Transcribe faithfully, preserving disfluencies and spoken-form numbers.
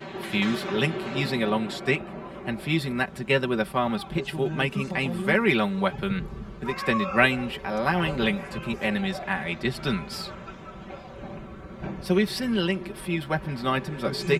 Fuse link using a long stick and fusing that together with a farmer's pitchfork, making a very long weapon with extended range, allowing Link to keep enemies at a distance. So we've seen Link fuse weapons and items like sticks